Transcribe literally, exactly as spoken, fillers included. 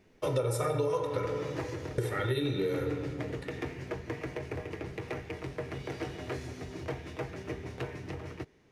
اقدر اساعده اكتر عليه